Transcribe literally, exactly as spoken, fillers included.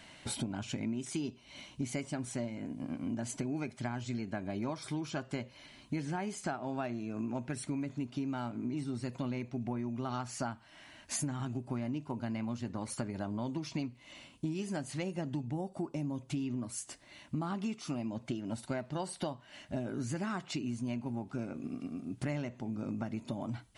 u našoj emisiji i sećam se da ste uvek tražili da ga još slušate, jer zaista ovaj operski umetnik ima izuzetno lepu boju glasa, snagu koja nikoga ne može da ostavi ravnodušnim i iznad svega duboku emotivnost, magičnu emotivnost koja prosto e, zrači iz njegovog e, prelepog baritona.